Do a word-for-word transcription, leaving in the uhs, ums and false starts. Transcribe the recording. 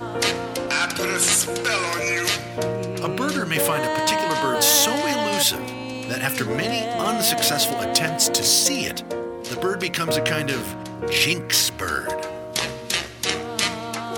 I put a spell on you. A birder may find a particular bird so elusive that after many unsuccessful attempts to see it, the bird becomes a kind of jinx bird.